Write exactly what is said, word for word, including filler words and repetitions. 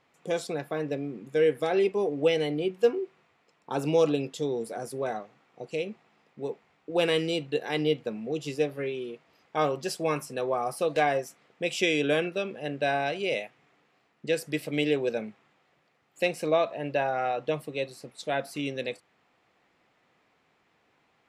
personally I find them very valuable when I need them as modeling tools as well. Okay, well, when I need I need them, which is every oh just once in a while. So guys, make sure you learn them, and uh, yeah, just be familiar with them. Thanks a lot, and uh, don't forget to subscribe. See you in the next